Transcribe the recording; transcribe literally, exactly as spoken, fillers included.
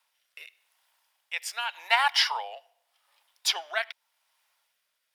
it's not natural to recognize